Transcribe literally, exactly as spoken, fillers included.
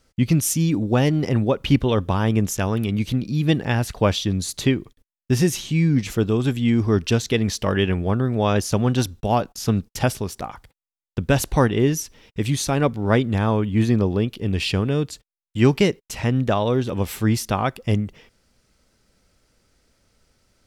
You can see when and what people are buying and selling, and you can even ask questions too. This is huge for those of you who are just getting started and wondering why someone just bought some Tesla stock. The best part is, if you sign up right now using the link in the show notes, you'll get ten dollars of a free stock, and